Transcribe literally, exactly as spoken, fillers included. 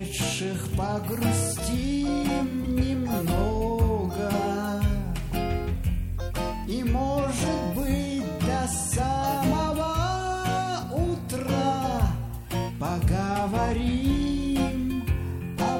Погрустим немного, и, может быть, до самого утра поговорим